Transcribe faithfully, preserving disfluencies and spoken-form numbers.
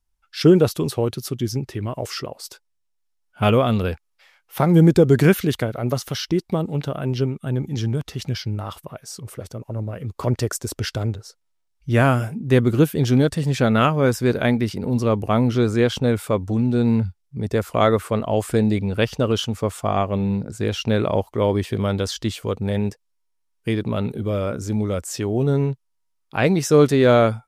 Schön, dass du uns heute zu diesem Thema aufschlaust. Hallo André. Fangen wir mit der Begrifflichkeit an. Was versteht man unter einem, einem ingenieurtechnischen Nachweis und vielleicht dann auch nochmal im Kontext des Bestandes? Ja, der Begriff ingenieurtechnischer Nachweis wird eigentlich in unserer Branche sehr schnell verbunden mit der Frage von aufwendigen rechnerischen Verfahren. Sehr schnell auch, glaube ich, wenn man das Stichwort nennt, redet man über Simulationen. Eigentlich sollte ja